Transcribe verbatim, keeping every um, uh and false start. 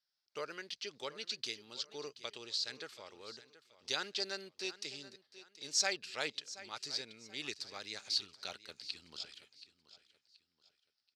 tournament ची गोडनिची game मज core बतौर सेंटर फॉरवर्ड ध्यानचंदन ते तिहिंद इनसाइड राइट माथिजन मिलित वारिया असल कारकर्दगी हुन मुजाहिर